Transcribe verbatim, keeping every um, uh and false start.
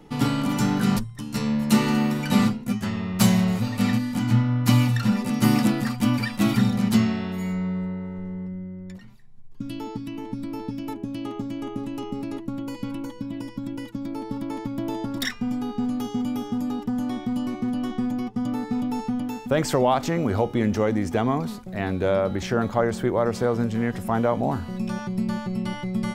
Thanks for watching. We hope you enjoyed these demos, and uh, be sure and call your Sweetwater sales engineer to find out more.